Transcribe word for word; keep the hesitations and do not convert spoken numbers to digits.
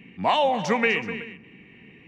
Maljumin.